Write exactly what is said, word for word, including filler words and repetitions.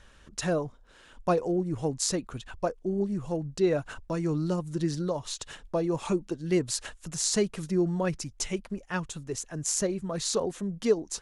Tell, by all you hold sacred, by all you hold dear, by your love that is lost, by your hope that lives, for the sake of the Almighty, take me out of this and save my soul from guilt.